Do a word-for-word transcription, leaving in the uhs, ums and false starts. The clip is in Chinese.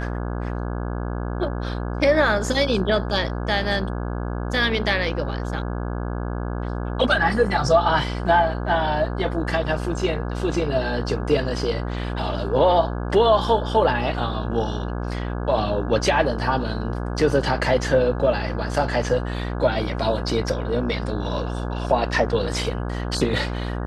天哪！所以你就待待那在那边待了一个晚上。我本来是想说，哎，那那要不看看附近附近的酒店那些好了。不过不过后后来呃，我我我家人他们就是他开车过来，晚上开车过来也把我接走了，就免得我花太多的钱去